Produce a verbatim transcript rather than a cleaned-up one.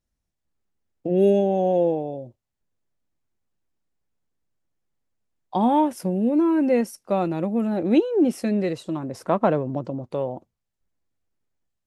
おー。ああ、そうなんですか。なるほどね。ウィーンに住んでる人なんですか、彼はもともと。